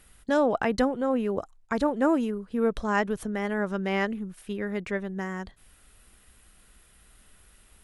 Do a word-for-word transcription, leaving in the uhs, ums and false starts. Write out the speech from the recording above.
"No, I don't know you. I don't know you," he replied with the manner of a man whom fear had driven mad.